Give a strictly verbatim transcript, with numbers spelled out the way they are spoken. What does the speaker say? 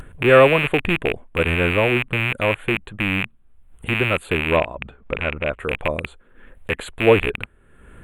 We are a wonderful people, but it has always been our fate to be," he did not say robbed, but added after a pause, "exploited.